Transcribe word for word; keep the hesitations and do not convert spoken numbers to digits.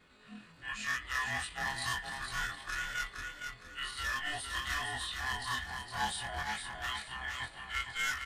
девяносто девять процентов прослушивания